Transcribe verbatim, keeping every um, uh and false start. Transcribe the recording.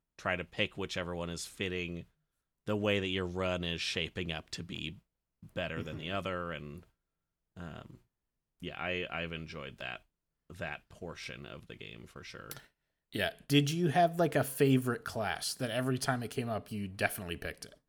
try to pick whichever one is fitting the way that your run is shaping up to be better mm-hmm. than the other. And um, yeah, I, I've enjoyed that that portion of the game for sure. Yeah. Did you have like a favorite class that every time it came up, you definitely picked it?